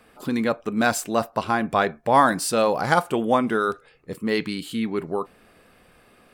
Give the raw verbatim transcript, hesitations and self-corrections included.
cleaning up the mess left behind by Barnes. So I have to wonder if maybe he would work